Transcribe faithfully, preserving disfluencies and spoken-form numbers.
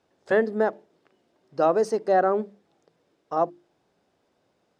friends, मैं दावे से कह रहा हूँ, आप